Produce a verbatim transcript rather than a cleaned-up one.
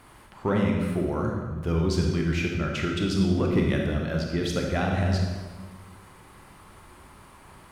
praying for those in leadership in our churches and looking at them as gifts that God has